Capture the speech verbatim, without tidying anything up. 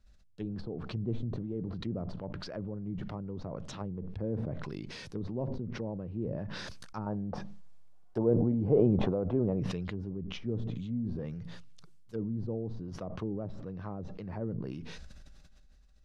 being sort of conditioned to be able to do that spot because everyone in New Japan knows how to time it perfectly. There was lots of drama here, and they weren't really hitting each other or doing anything because they were just using the resources that pro wrestling has inherently